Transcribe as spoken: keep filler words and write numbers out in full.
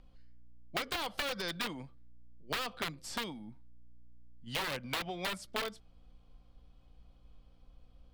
without further ado, welcome to your number one sports